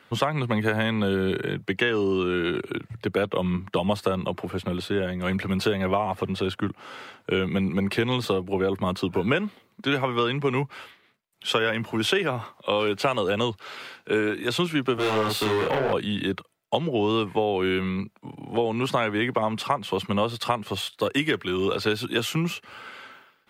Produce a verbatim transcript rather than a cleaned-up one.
Nu sagtens, man kan have en øh, begavet øh, debat om dommerstand og professionalisering og implementering af V A R for den sags skyld. Øh, men, men kendelser bruger vi alt meget tid på. Men, det har vi været inde på nu, så jeg improviserer og øh, tager noget andet. Øh, jeg synes, vi bevæger os øh, over i et område, hvor, øh, hvor nu snakker vi ikke bare om transfers, men også transfers, der ikke er blevet. Altså, jeg, jeg synes...